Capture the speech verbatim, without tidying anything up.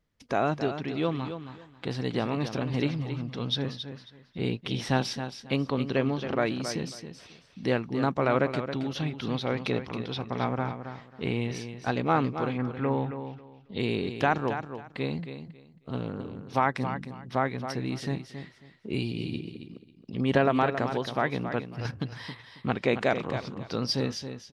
dictadas de otro idioma, que se le llaman extranjerismos. Entonces, eh, quizás encontremos raíces de alguna palabra que tú usas y tú no sabes que de pronto esa palabra es alemán. Por ejemplo, eh, carro, ¿qué? Uh, Wagen, Wagen se dice, y, y mira la marca Volkswagen, marca de carro. Entonces,